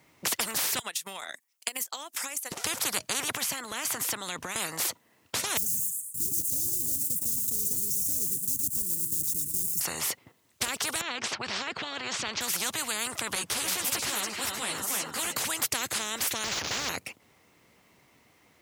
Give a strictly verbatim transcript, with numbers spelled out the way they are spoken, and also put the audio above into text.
and so much more. And is all priced at fifty to eighty percent less than similar brands. Plus, pack your bags with high-quality essentials you'll be wearing for vacations to come with Quince. Go to quince dot com slash pack.